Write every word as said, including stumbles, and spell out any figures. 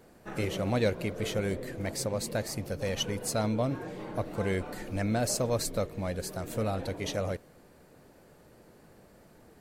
és a magyar képviselők megszavazták szinte teljes létszámban, akkor ők nemmel szavaztak, majd aztán fölálltak és elhagyták.